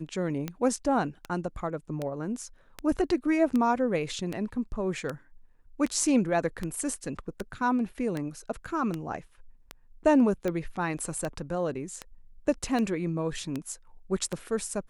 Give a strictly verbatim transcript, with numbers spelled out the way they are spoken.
journey was done on the part of the Morlands with a degree of moderation and composure which seemed rather consistent with the common feelings of common life than with the refined susceptibilities, the tender emotions which the first separation